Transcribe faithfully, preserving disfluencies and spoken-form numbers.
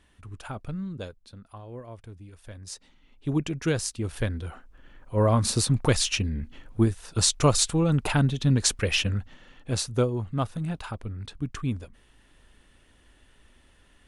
It would happen that an hour after the offence he would address the offender, or answer some question with as trustful and candid an expression as though nothing had happened between them.